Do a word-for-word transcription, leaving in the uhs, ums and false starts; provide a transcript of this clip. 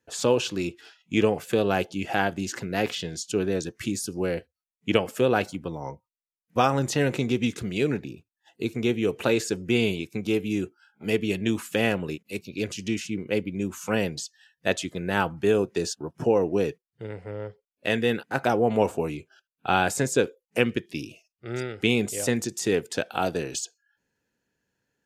socially, you don't feel like you have these connections, or there's a piece of where you don't feel like you belong. Volunteering can give you community. It can give you a place of being. It can give you maybe a new family. It can introduce you maybe new friends that you can now build this rapport with. Mm-hmm. And then I got one more for you. A uh, sense of empathy, mm, being yeah. sensitive to others.